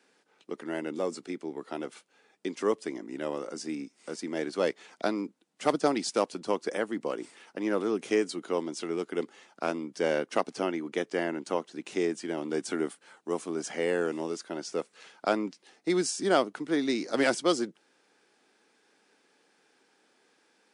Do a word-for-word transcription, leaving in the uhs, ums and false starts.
looking around, and loads of people were kind of interrupting him, you know, as he as he made his way. And Trapattoni stopped and talked to everybody. And, you know, little kids would come and sort of look at him, and uh, Trapattoni would get down and talk to the kids, you know, and they'd sort of ruffle his hair and all this kind of stuff. And he was, you know, completely, I mean, I suppose it